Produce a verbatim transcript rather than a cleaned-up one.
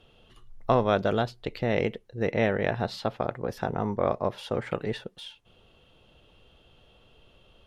Over the last decade, the area has suffered with a number of social issues.